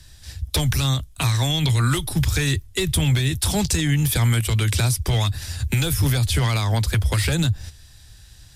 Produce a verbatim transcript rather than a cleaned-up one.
Temps plein à rendre, le couperet est tombé. trente et une fermetures de classe pour neuf ouvertures à la rentrée prochaine.